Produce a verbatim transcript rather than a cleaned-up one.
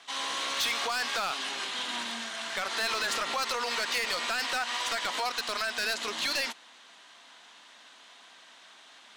cinquanta, cartello destra quattro, lunga tieni, ottanta, stacca forte, tornante destro, chiude in